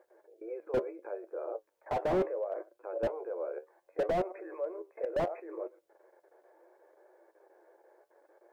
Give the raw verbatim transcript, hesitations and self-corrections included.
이소의 달작, 자장대활, 자장대활, 제방필문, 제가필문.